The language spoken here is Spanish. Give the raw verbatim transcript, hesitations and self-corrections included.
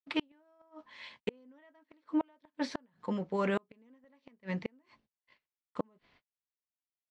que yo eh, no era tan feliz como las otras personas, como por opiniones de la gente, ¿me entiendes? Como